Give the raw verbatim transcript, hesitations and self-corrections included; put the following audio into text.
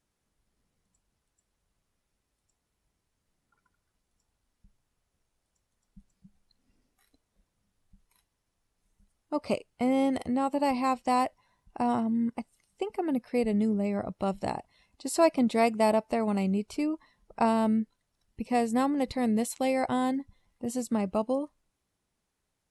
Okay, and now that I have that, um, I think I'm going to create a new layer above that, just so I can drag that up there when I need to, um, because now I'm going to turn this layer on. This is my bubble.